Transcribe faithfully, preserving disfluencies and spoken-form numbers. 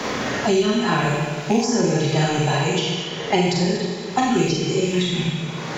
A young Arab, also loaded down the baggage, entered and greeted the Englishman.